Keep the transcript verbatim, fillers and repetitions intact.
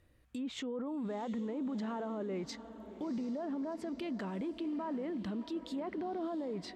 ई showroom वैध नहीं बुझा रहल अछि। ओ डीलर हमरा सबके गाड़ी किनबा लेल धमकी किएक दऽ रहल अछि?